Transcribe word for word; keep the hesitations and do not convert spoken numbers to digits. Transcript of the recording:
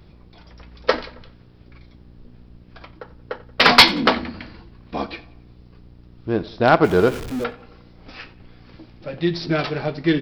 Fuck. You didn't snap it, did it? No. If I did snap it, I'd have to get it.